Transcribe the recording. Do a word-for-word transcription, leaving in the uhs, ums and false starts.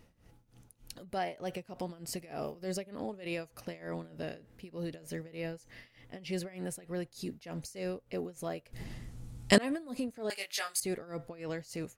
but like a couple months ago, there's like an old video of Claire, one of the people who does their videos, and she was wearing this like really cute jumpsuit. It was like, and I've been looking for like a jumpsuit or a boiler suit